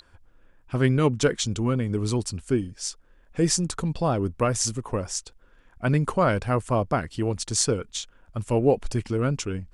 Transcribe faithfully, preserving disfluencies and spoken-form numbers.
having no objection to earning the resultant fees, hastened to comply with Bryce's request and inquired how far back he wanted to search and for what particular entry.